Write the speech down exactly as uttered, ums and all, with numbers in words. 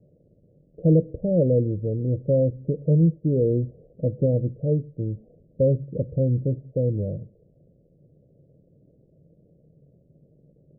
Colour parallelism refers to any theory of gravitation based upon this framework.